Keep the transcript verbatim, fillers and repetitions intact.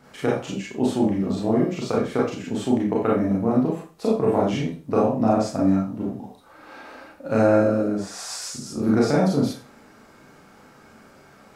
świadczyć usługi rozwoju, czy świadczyć usługi poprawienia błędów, co prowadzi do narastania długu. Z wygasającym